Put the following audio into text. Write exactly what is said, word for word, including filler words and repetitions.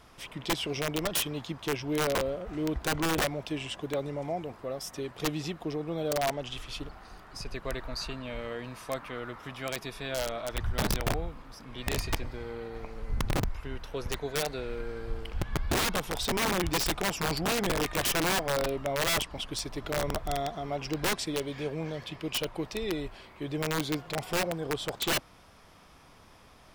Difficulté sur ce genre de match, c'est une équipe qui a joué euh, le haut de tableau et la montée jusqu'au dernier moment, donc voilà, c'était prévisible qu'aujourd'hui on allait avoir un match difficile. C'était quoi les consignes euh, une fois que le plus dur était fait euh, avec le un zéro? L'idée c'était de plus trop se découvrir, de... Non, pas forcément, on a eu des séquences où on jouait, mais avec la chaleur, euh, ben voilà, je pense que c'était quand même un, un match de boxe et il y avait des rounds un petit peu de chaque côté et il y a eu des moments où ils étaient en fort, on est ressorti